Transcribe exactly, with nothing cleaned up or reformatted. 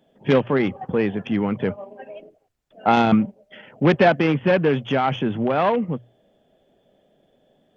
Feel free, please, if you want to. Um, with that being said, there's Josh as well.